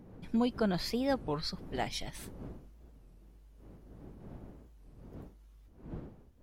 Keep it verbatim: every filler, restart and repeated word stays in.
Es muy conocido por sus playas.